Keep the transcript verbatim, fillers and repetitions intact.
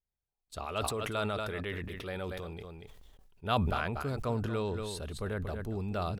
చాలా చోట్ల నా క్రెడిట్ డిక్లైన్ అవుతోంది. నా బ్యాంకు అకౌంటులో సరిపడా డబ్బు ఉందా